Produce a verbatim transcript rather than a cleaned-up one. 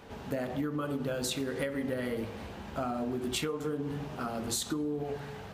that your money does here every day uh, with the children, uh, the school,